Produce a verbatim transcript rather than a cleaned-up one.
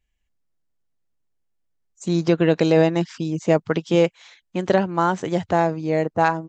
Sí, yo creo que le beneficia porque mientras más ella está abierta